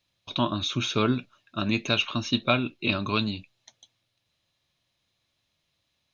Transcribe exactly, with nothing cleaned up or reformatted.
Comportant un sous-sol, un étage principal et un grenier.